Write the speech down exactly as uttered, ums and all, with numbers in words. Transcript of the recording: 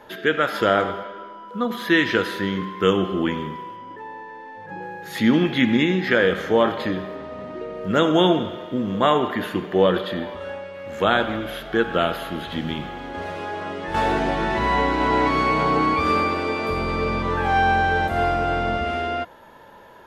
despedaçar, não seja assim tão ruim. Se um de mim já é forte, não hão um mal que suporte vários pedaços de mim.